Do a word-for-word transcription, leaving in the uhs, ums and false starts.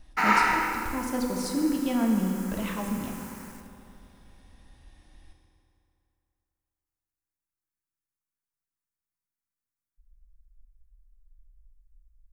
I expect the process will soon begin on me, but it hasn't yet.